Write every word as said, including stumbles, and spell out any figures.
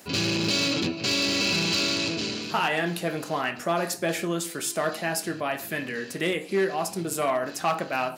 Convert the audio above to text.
Hi, I'm Kevin Klein, Product Specialist for Starcaster by Fender. Today here at Austin Bazaar to talk about